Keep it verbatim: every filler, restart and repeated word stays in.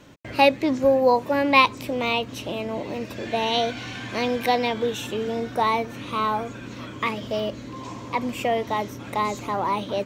Hey people, welcome back to my channel, and today I'm gonna be showing you guys how I hit I'm showing you guys guys how I hit